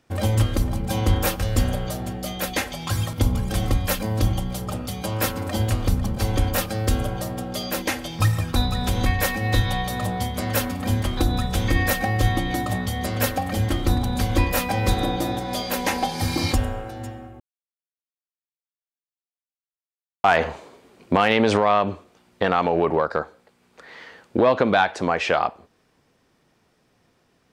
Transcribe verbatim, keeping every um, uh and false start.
Hi, my name is Rob and I'm a woodworker. Welcome back to my shop.